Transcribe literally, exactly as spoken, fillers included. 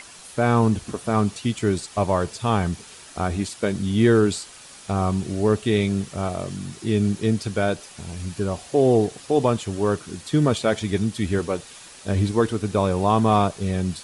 profound, profound teachers of our time. Uh, he spent years um, working um, in in Tibet. Uh, he did a whole whole bunch of work, too much to actually get into here, but uh, he's worked with the Dalai Lama and